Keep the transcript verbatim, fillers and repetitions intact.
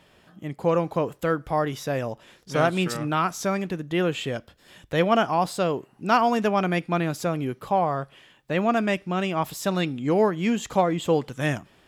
in quote-unquote third-party sale. So yeah, that means true. not selling it to the dealership. They want to also, not only they want to make money on selling you a car, they want to make money off of selling your used car you sold to them.